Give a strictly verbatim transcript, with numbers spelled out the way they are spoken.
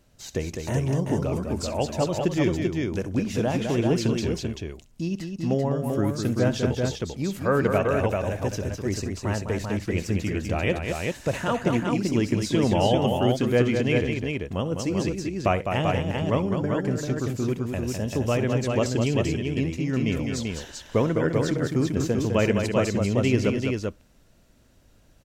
State and local governments all tell us to do that we should actually listen to. Eat more fruits and vegetables. You've heard about the health benefits of increasing plant-based nutrients into your diet, but how can you easily consume all the fruits and veggies needed? Well, it's easy. By adding Grown American Superfood and Essential Vitamins Plus Immunity into your meals. Grown American Superfood and Essential Vitamins Plus Immunity is a